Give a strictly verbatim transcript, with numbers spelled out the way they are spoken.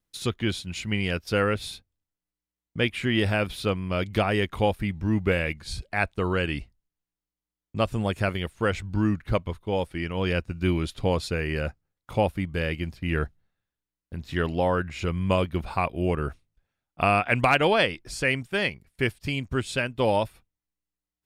Sukkos and Shemini Atzeres, make sure you have some uh, Gaia coffee brew bags at the ready. Nothing like having a fresh brewed cup of coffee, and all you have to do is toss a uh, coffee bag into your into your large uh, mug of hot water. Uh, and by the way, same thing, fifteen percent off